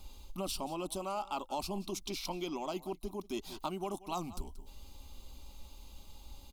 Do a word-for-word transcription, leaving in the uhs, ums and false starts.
আপনার সমালোচনা আর অসন্তুষ্টির সঙ্গে লড়াই করতে করতে আমি বড় ক্লান্ত।